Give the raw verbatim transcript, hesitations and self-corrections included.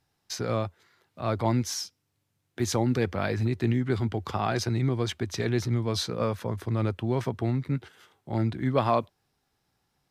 äh, äh, ganz besondere Preise, nicht den üblichen Pokal, sondern immer was Spezielles, immer was äh, von, von der Natur verbunden und überhaupt